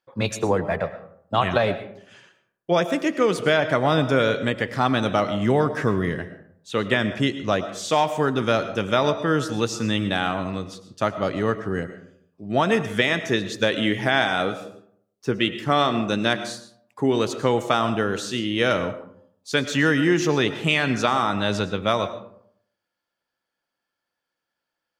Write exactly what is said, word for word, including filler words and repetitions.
makes the world better. Not yeah. like... Well, I think it goes back. I wanted to make a comment about your career. So again, like software de- developers listening now, and let's talk about your career. One advantage that you have to become the next coolest co-founder or C E O, since you're usually hands-on as a developer,